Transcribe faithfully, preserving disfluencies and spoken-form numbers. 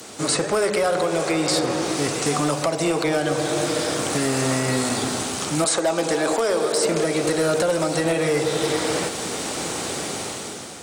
No se puede quedar con lo que hizo, este, con los partidos que ganó. Eh, no solamente en el juego, siempre hay que tratar de mantener... Eh,